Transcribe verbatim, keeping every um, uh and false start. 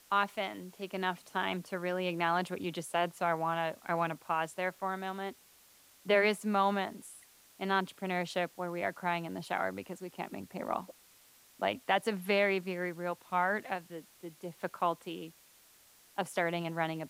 often take enough time to really acknowledge what you just said, so I wanna I wanna pause there for a moment. There is moments in entrepreneurship where we are crying in the shower because we can't make payroll. Like, that's a very, very real part of the the difficulty of starting and running a